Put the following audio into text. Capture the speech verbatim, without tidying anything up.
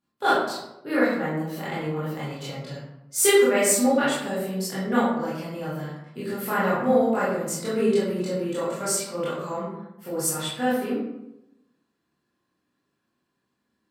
but we recommend them for anyone of any gender. Sucre-based small batch perfumes are not like any other. You can find out more by going to www.rustyquill.com forward slash perfume